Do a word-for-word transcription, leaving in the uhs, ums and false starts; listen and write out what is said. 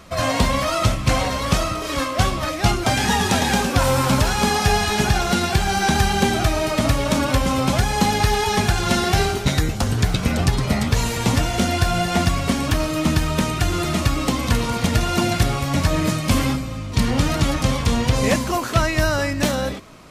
את כל חיי